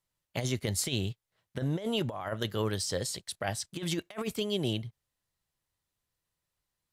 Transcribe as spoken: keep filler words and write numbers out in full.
As you can see, the menu bar of the GoToAssist Express gives you everything you need